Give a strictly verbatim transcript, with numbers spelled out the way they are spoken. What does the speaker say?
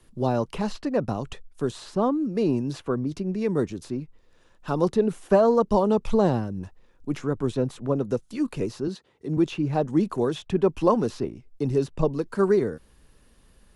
While casting about for some means for meeting the emergency, Hamilton fell upon a plan which represents one of the few cases in which he had recourse to diplomacy in his public career.